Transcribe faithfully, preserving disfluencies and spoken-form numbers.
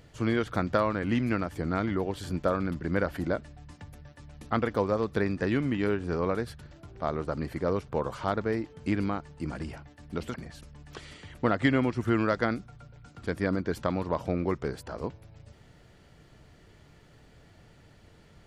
Estados Unidos cantaron el himno nacional y luego se sentaron en primera fila. Han recaudado treinta y un millones de dólares para los damnificados por Harvey, Irma y María. Los tres meses. Bueno, aquí no hemos sufrido un huracán, sencillamente estamos bajo un golpe de Estado.